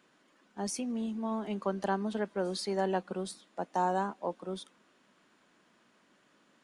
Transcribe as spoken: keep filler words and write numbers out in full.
Asimismo, encontramos reproducida la cruz patada o cruz.